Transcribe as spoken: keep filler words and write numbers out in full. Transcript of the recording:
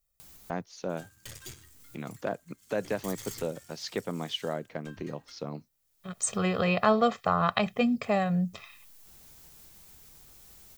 that's uh, you know, that that definitely puts a, a skip in my stride kind of deal. So Absolutely. I love that. I think um